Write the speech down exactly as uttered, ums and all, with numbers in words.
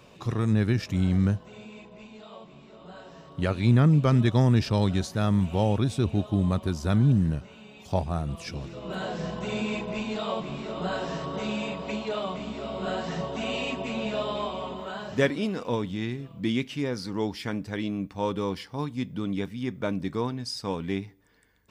فقر نوشتیم: یقیناً بندگان شایستم وارث حکومت زمین خواهند شد. در این آیه به یکی از روشنترین پاداش‌های دنیوی بندگان صالح